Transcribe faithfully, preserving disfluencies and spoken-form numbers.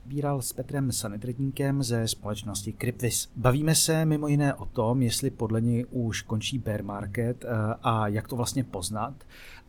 Bíral s Petrem Sanitredníkem ze společnosti Cryptwiz. Bavíme se mimo jiné o tom, jestli podle něj už končí bear market a jak to vlastně poznat.